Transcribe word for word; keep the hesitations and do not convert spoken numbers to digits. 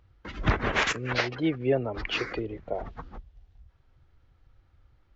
найди веном четыре ка.